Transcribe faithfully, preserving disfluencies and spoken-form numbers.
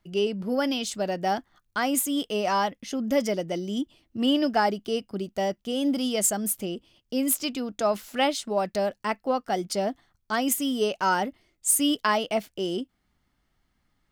ಗೆ ಭುವನೇಶ್ವರದ ಐಸಿಎಆರ್ ಶುದ್ಧಜಲದಲ್ಲಿ ಮೀನುಗಾರಿಕೆ ಕುರಿತ ಕೇಂದ್ರೀಯ ಸಂಸ್ಥೆ institute of fresh water aquaculture ICAR CIFA